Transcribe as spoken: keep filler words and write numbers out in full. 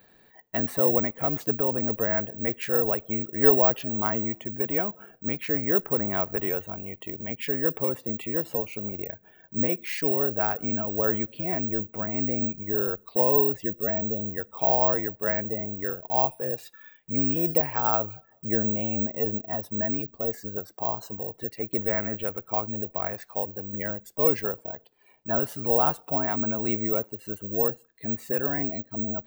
And so when it comes to building a brand, make sure, like you, you're watching my YouTube video, make sure you're putting out videos on YouTube. Make sure you're posting to your social media. Make sure that, you know, where you can, you're branding your clothes, you're branding your car, you're branding your office. You need to have your name in as many places as possible to take advantage of a cognitive bias called the mere exposure effect. Now, this is the last point I'm going to leave you with. This is worth considering and coming up